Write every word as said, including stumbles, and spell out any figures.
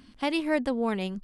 Hetty heard the warning,